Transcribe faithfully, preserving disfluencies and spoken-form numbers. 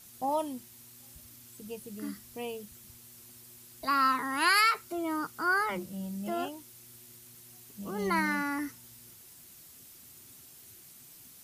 On. Sige, sige. Pray. Lahat noon. Ining. Una.